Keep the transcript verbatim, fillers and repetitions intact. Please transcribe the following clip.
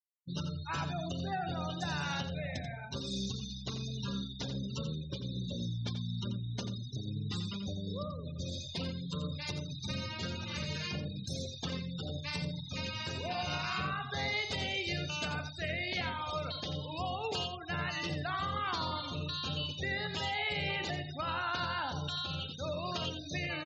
I don't feel no lies there. Woo. Oh, baby, you stop stay out all night long. Still made me cry. Don't be